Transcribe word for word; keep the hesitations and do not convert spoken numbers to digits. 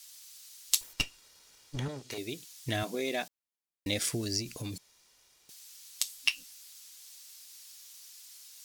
Namutebi n'ahwera n'efuuzi omu